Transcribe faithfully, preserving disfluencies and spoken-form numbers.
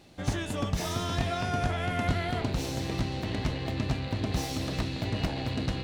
She's on fire.